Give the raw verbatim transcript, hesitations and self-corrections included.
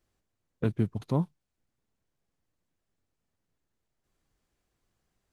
Et puis pour toi?